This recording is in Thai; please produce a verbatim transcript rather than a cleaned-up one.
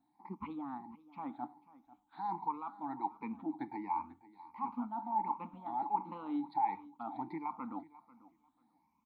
คือพยานใช่ครับห้ามคนรับมรดกเป็นผู้เป็นพยานถ้าคนรับมรดกเป็นพยานจะอดเลยใช่คนที่รับมรดก